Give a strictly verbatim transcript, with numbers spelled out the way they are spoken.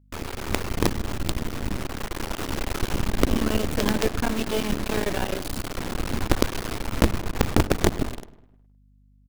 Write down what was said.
Anyway, it's another crummy day in paradise.